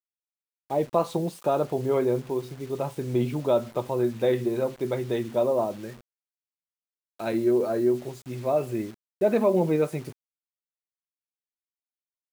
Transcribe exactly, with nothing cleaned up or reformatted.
Aí passou uns caras, pô, me olhando, pô, eu senti que eu tava sendo meio julgado, tá fazendo dez deles, eu tenho mais dez de cada lado, né? Aí eu, aí eu consegui fazer. Já teve alguma vez assim que